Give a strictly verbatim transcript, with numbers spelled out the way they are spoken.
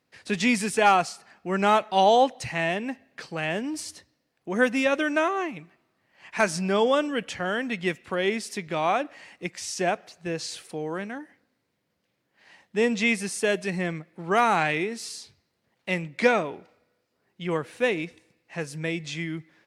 So Jesus asked, were not all ten cleansed? Where are the other nine? Has no one returned to give praise to God except this foreigner? Then Jesus said to him, rise and go. Your faith has made you